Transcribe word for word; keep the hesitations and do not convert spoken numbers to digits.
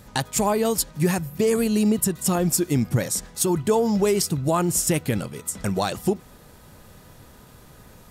At Trials, you have very limited time to impress, so don't waste one second of it. And while football